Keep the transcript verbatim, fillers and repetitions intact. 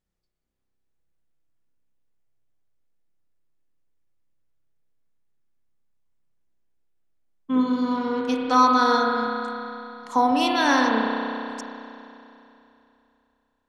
음, 일단은 범인은